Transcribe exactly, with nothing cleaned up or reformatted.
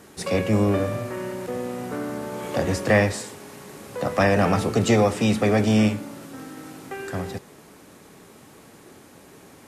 schedule, tak ada stres, tak payah nak masuk kerja office pagi-pagi. Kan macam